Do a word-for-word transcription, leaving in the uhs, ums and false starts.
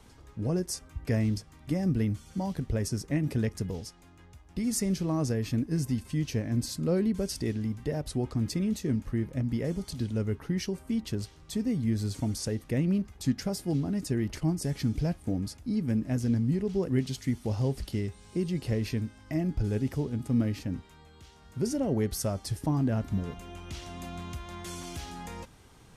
wallets, games, gambling, marketplaces and collectibles. Decentralization is the future, and slowly but steadily dApps will continue to improve and be able to deliver crucial features to their users, from safe gaming to trustful monetary transaction platforms, even as an immutable registry for healthcare, education and political information. Visit our website to find out more.